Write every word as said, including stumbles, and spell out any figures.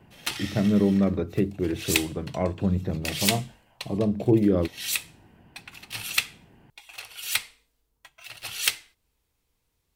İtemler onlar da tek böyle serverdan artı on itemler falan. Adam koyuyor abi.